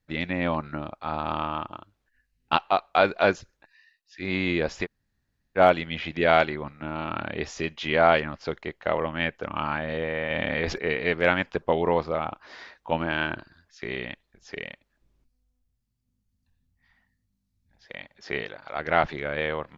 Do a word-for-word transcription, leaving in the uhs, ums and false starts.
Viene on a, a- a- a- a- sì, a stirali micidiali con eh, S G I, non so che cavolo mettono, ma è, è- è veramente paurosa come... Sì, sì, sì, sì, la, la grafica è ormai